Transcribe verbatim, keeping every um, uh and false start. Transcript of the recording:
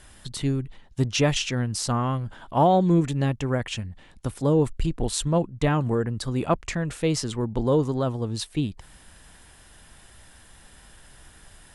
The gesture and song all moved in that direction. The flow of people smote downward until the upturned faces were below the level of his feet.